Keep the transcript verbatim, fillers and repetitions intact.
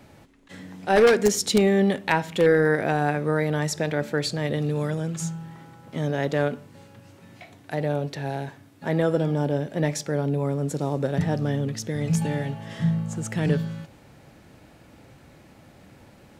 I wrote this tune after uh, Rory and I spent our first night in New Orleans, and I don't, I don't, uh, I know that I'm not a, an expert on New Orleans at all, but I had my own experience there, and this is kind of